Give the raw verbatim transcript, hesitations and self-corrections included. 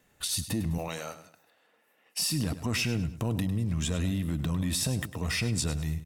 Cité de Montréal. Si la prochaine pandémie nous arrive dans les cinq prochaines années,